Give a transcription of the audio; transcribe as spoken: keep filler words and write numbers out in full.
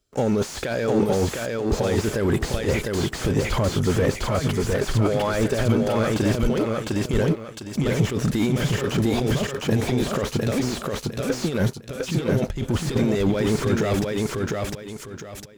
on the scale on the of scale players that they would expect for this type of event, type of event, why they haven't done up to this point, up to this point, making sure that the infrastructure will hold up, and fingers crossed it does, fingers crossed it does, you know, you don't want people sitting there waiting for a draft, waiting for a draft, waiting for a draft.